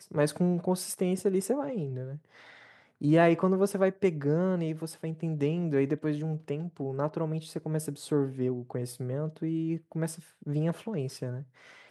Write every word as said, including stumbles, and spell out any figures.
Mas com consistência ali você vai indo, né? E aí quando você vai pegando e você vai entendendo, aí depois de um tempo, naturalmente você começa a absorver o conhecimento e começa a vir a fluência, né?